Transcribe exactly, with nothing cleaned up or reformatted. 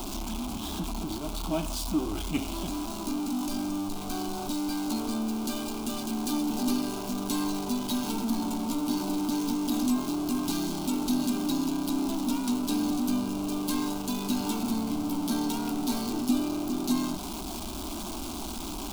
That's quite the story.